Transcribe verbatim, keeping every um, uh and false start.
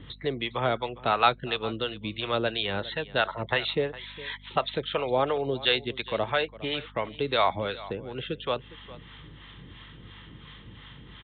মুসলিম বিবাহ এবং তালাক নিবন্ধন বিধিমালা নিয়ে আসে, যার আঠাইশের সাবসেকশন ওয়ান অনুযায়ী যেটি করা হয় এই ফর্মটি দেওয়া হয়েছে। উনিশশো চুয়াত্তর